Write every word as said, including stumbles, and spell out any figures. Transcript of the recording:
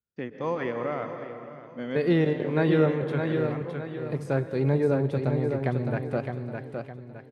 Sí, todo y ahora me meto Eh, Y no ayuda mucho que, exacto, y no ayuda mucho también que cambien de actor.